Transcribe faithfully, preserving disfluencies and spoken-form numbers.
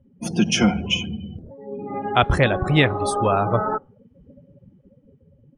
the church. Après la prière du soir,